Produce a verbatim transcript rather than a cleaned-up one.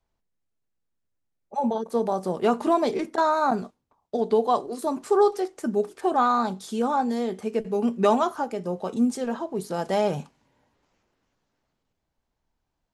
어, 맞아, 맞아. 야, 그러면 일단, 어, 너가 우선 프로젝트 목표랑 기한을 되게 명, 명확하게 너가 인지를 하고 있어야 돼.